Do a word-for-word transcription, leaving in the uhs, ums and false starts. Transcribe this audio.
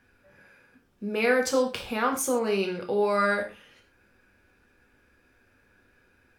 marital counseling or